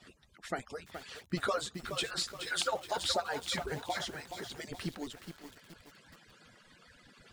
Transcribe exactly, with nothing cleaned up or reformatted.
frankly, because just there's no upside to incarcerating as many people as people.